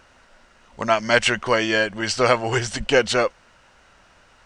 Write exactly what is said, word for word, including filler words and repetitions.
We're not metric quite yet. We still have a ways to catch up.